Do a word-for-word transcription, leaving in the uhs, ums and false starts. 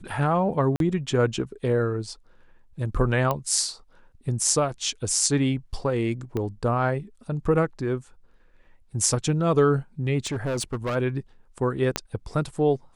how are we to judge of heirs and pronounce in such a city plague will die unproductive, in such another nature has provided for it a plentiful